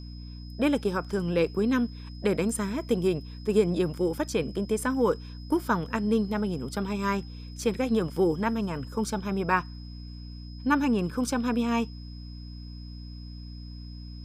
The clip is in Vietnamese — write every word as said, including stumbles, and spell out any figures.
Đây là kỳ họp thường lệ cuối năm để đánh giá tình hình thực hiện nhiệm vụ phát triển kinh tế xã hội, quốc phòng an ninh năm hai nghìn không trăm hai mươi hai, triển khai nhiệm vụ năm hai nghìn không trăm hai mươi ba. Năm hai nghìn không trăm hai mươi hai,